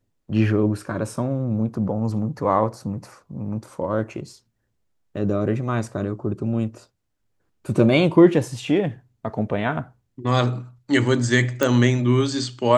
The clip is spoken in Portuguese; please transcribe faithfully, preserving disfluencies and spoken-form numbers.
de jogo. Os caras são muito bons, muito altos, muito, muito fortes. É da hora demais, cara. Eu curto muito. Tu também curte assistir? Acompanhar? Nossa, eu vou dizer que também dos esportes.